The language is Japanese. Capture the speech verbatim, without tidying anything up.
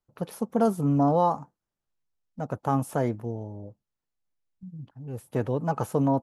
トキソプラズマは、なんか単細胞ですけど、なんかその